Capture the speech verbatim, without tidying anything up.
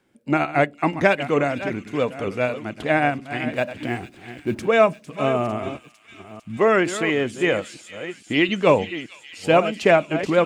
Now, I, I'm got to go down to the twelfth because my time, I ain't got the time. The twelfth uh, verse says this. Here you go. Seventh chapter, twelfth